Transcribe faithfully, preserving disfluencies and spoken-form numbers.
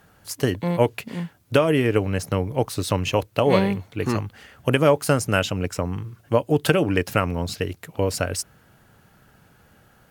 stil. Mm. Och mm. dör ju ironiskt nog också som tjugoåttaåring. Mm. Liksom. Mm. Och det var också en sån där som liksom var otroligt framgångsrik och så här.